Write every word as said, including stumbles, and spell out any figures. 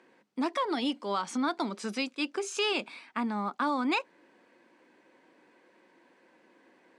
仲のいい子はその後も続いていくし、あの会おうね